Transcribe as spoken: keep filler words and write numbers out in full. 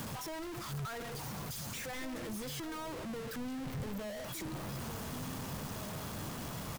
often are transitional between the two.